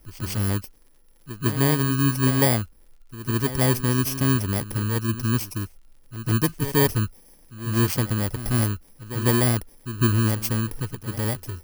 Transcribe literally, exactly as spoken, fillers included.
Besides, it was more than usually long. There was a place nearly strange and might turn readily to mischief, and Dick bethought him, he knew something like a plan, of the lad whom he had trained perfectly directed.